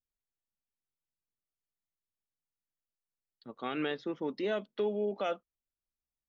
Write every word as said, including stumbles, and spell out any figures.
थकान महसूस होती है अब तो वो का